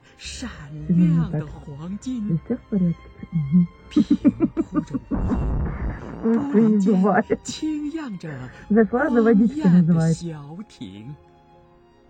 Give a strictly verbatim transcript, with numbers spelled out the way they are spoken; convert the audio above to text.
闪亮的黄金，平铺着无边，轻漾着光艳的小艇。